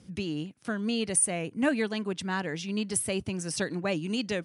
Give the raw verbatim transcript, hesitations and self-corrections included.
be for me to say, no, your language matters. You need to say things a certain way. You need to